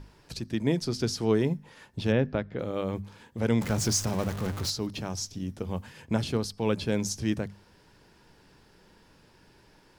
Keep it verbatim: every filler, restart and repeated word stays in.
tři týdny, co jste svoji, že, tak uh, Verunka se stává takovou jako součástí toho našeho společenství, tak